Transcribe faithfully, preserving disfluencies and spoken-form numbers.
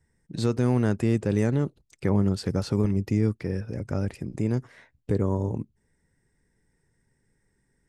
Yo tengo una tía italiana que, bueno, se casó con mi tío, que es de acá de Argentina, pero